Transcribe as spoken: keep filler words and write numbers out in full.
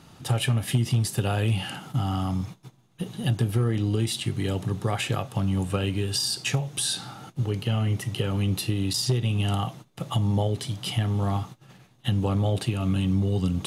touch on a few things today. Um, at the very least, you'll be able to brush up on your Vegas chops. We're going to go into setting up a multi-camera, and by multi I mean more than